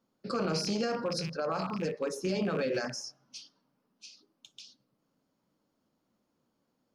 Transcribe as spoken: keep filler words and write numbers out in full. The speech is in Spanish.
Es conocida por sus trabajos de poesía y novelas.